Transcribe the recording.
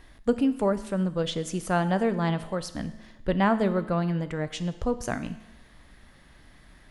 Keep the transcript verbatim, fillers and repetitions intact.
Looking forth from the bushes, he saw another line of horsemen, but now they were going in the direction of Pope's army.